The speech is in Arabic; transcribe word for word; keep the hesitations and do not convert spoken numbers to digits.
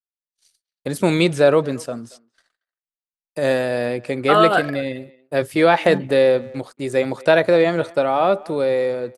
كان اسمه ميت ذا روبنسونز. آه كان جايب لك اه ان آه، في واحد آه، مخ... زي مخترع كده بيعمل اختراعات، و...